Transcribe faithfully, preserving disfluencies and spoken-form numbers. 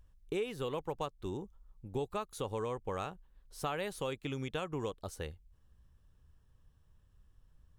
এই জলপ্ৰপাতটো গোকাক চহৰৰ পৰা চাৰে ছয় কিলোমিটাৰ দূৰত আছে।